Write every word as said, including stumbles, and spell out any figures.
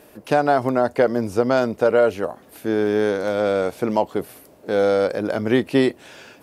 كان هناك من زمان تراجع في في الموقف الأمريكي